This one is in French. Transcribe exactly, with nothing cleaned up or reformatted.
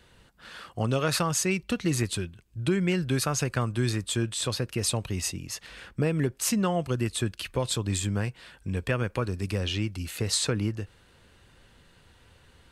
On a recensé toutes les études, deux mille deux cent cinquante-deux études sur cette question précise. Même le petit nombre d'études qui portent sur des humains ne permet pas de dégager des faits solides.